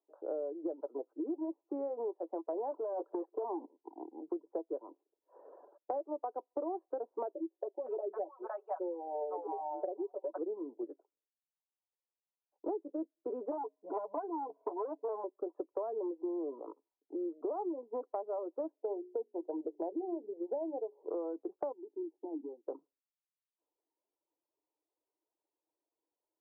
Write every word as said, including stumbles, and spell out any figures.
э, гендерных личностей, не совсем понятно, кто с кем будет соперничать. Поэтому пока просто рассмотреть такой вероятность, что родиться этого времени не будет. Ну и теперь перейдем к глобальным, плотным концептуальным изменениям. И главное из них, пожалуй, то, что источником вдохновения для дизайнеров э, перестал быть личная одежда.